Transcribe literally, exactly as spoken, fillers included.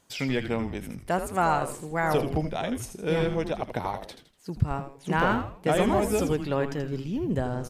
Das ist schon die Erklärung gewesen. Das war's. Wow. So, Punkt eins, äh, ja. heute abgehakt. Super. Super. Na, der Sommer ist zurück, Leute. Wir lieben das.